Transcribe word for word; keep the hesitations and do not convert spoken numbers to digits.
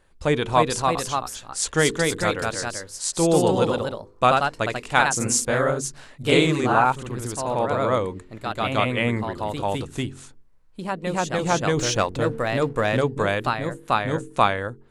Played at hopscotch, scraped the gutters, stole a little, but, like cats and sparrows, gaily laughed when he was called a rogue, and got angry when called a thief. He had no shelter, no bread, no bread, no fire,